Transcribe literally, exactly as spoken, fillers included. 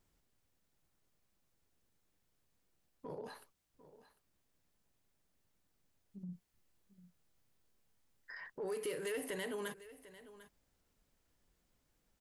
Oh, uy, te- debes tener una...